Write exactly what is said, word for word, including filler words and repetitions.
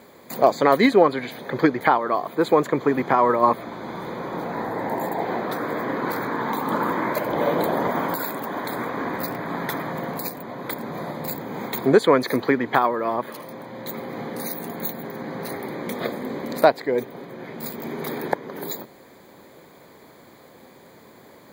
Oh, so now these ones are just completely powered off. This one's completely powered off. And this one's completely powered off. That's good.